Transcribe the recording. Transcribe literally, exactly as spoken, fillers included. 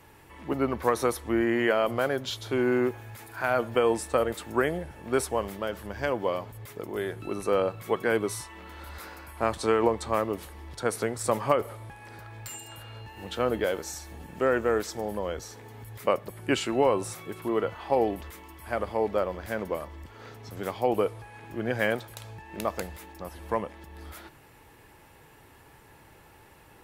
Within the process, we uh, managed to have bells starting to ring. This one made from a handlebar that we was uh, what gave us, after a long time of testing, some hope, which only gave us very, very small noise. But the issue was if we were to hold, how to hold that on the handlebar. So if you were to hold it in your hand, nothing, nothing from it.